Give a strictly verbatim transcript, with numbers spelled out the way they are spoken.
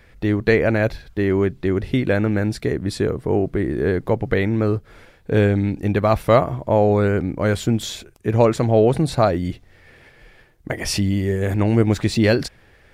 det er jo dag og nat. Det er jo et, det er jo et helt andet mandskab, vi ser for O B øh, går på banen med, øh, end det var før. Og, øh, og jeg synes, et hold som Horsens har i, man kan sige, øh, nogen vil måske sige alt,